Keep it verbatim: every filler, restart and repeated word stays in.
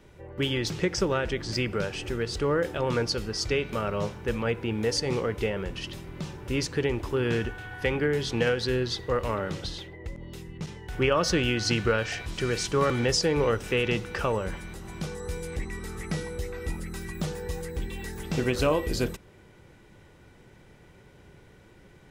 We used Pixologic's ZBrush to restore elements of the state model that might be missing or damaged. These could include fingers, noses, or arms. We also use ZBrush to restore missing or faded color. The result is a